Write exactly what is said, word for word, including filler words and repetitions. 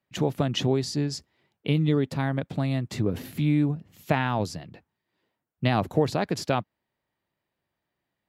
mutual fund choices in your retirement plan to a few thousand. Now, of course, I could stop